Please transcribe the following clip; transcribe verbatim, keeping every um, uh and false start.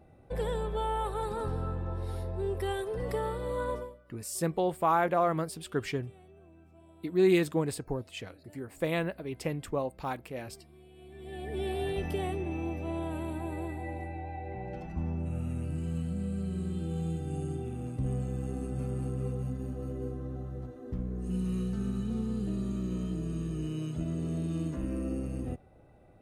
Do a simple five dollars a month subscription. It really is going to support the shows. If you're a fan of a ten twelve podcast,